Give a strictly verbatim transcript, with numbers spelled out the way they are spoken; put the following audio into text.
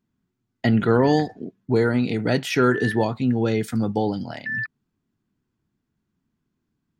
And girl wearing a red shirt is walking away from a bowling lane.